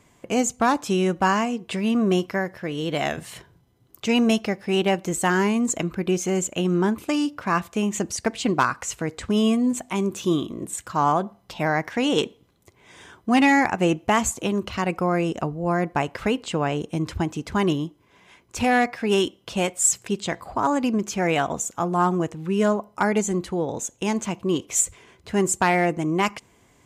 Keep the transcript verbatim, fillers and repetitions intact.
is brought to you by Dreammaker Creative. Dreammaker Creative designs and produces a monthly crafting subscription box for tweens and teens called Terra Create. Winner of a Best in Category award by Cratejoy in twenty twenty, Terra Create kits feature quality materials along with real artisan tools and techniques to inspire the next